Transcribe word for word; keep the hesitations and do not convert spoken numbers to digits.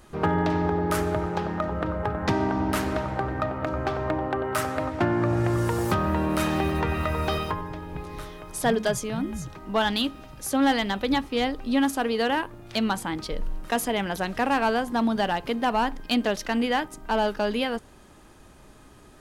Salutacions, bona nit, som l'Helena Peñafiel i una servidora, Emma Sánchez, que serem les encarregades de moderar aquest debat entre els candidats a l'alcaldia de